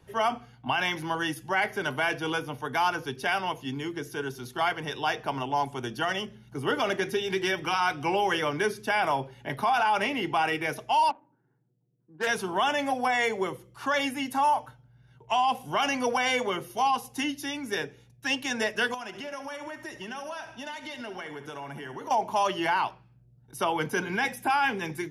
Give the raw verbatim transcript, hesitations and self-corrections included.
from. My name's Maurice Braxton. Evangelism for God is the channel. If you're new, consider subscribing, hit like, coming along for the journey, because we're going to continue to give God glory on this channel and call out anybody that's off, that's running away with crazy talk, off running away with false teachings and thinking that they're going to get away with it. You know what? You're not getting away with it on here. We're going to call you out. So until the next time, then to